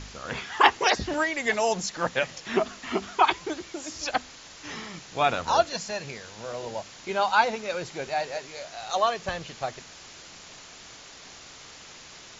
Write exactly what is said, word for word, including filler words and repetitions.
Sorry. I was reading an old script. Whatever. I'll just sit here for a little while. You know, I think that was good. I, I, a lot of times you talk to